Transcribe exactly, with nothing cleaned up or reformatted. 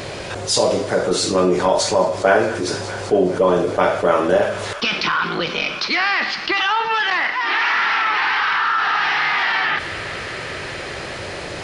Sergeant Pepper's Lonely Hearts Club Band. There's a bald guy in the background there. Get on with it. Yes, get on with it!